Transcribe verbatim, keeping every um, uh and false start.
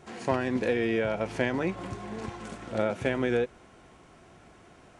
find a uh, family, a family that